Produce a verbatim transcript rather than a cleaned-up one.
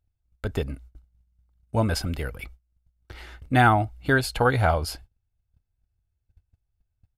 but didn't. We'll miss him dearly. Now, here's Tori Howes